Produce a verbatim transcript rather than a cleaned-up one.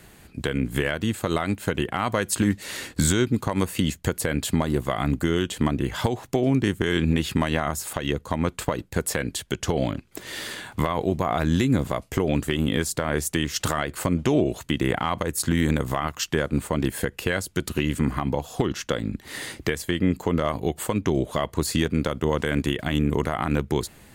Den Verdi verlangt für die Arbeitslü sieben Komma fünf Prozent mehr waren Geld, man die Hochbohn, die will nicht mehr als vier Komma zwei Prozent betonen. War ober a Linge war plont wegen ist, da ist die Streik von Doch, wie die Arbeitslü in den Werkstätten von die Verkehrsbetrieben Hamburg-Holstein. Deswegen konnte auch von Doch rapportieren, da dort denn die ein oder andere Bus